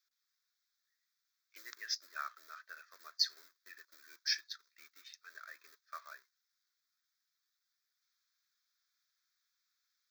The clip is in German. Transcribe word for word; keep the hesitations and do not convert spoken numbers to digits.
In den ersten Jahren nach der Reformation bildeten Löbschütz und Ledig eine eigene Pfarrei.